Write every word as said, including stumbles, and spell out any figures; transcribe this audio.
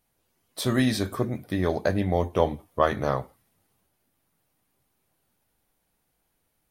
Teresa couldn't feel any more dumb right now.